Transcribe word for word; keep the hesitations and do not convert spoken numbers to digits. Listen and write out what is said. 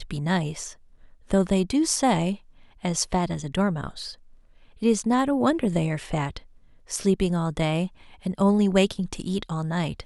to be nice, though they do say, as fat as a dormouse. It is not a wonder they are fat, sleeping all day and only waking to eat all night.